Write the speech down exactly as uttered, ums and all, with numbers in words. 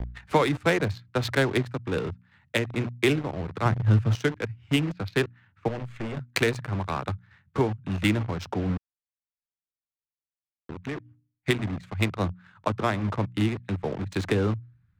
For i fredags, der skrev Ekstra Bladet, at en elleve-årig dreng havde forsøgt at hænge sig selv foran flere klassekammerater på Lindehøjskolen. Det blev heldigvis forhindret, og drengen kom ikke alvorligt til skade.